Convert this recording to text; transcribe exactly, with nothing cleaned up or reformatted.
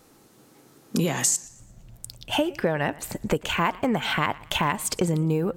Yes. Hey grown-ups, the Cat in the Hat cast is a new